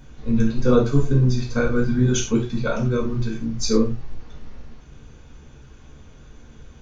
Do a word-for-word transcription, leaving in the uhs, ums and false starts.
In der Literatur finden sich teilweise widersprüchliche Angaben und Definitionen.